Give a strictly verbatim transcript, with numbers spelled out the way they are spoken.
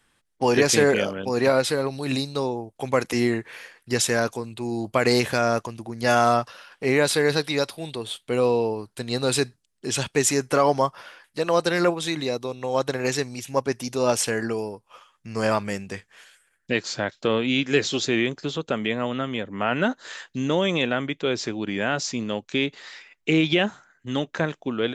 Podría ser, definitivamente. podría ser algo muy lindo compartir, ya sea con tu pareja, con tu cuñada, e ir a hacer esa actividad juntos, pero teniendo ese, esa especie de trauma, ya no va a tener la posibilidad o no va a tener ese mismo apetito de hacerlo nuevamente. Exacto, y le sucedió incluso también a una mi hermana, no en el ámbito de seguridad, sino que ella no calculó el